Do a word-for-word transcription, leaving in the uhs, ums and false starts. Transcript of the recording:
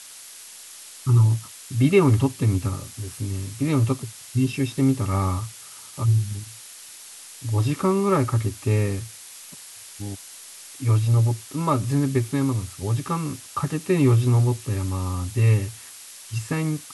あの、ビデオに撮ってみたらですね、ビデオに撮って編集してみたら、あの、ごじかんぐらいかけて、もうよじ登っ、まあ全然別の山なんですが、ごじかんかけてよじ登った山で、実際に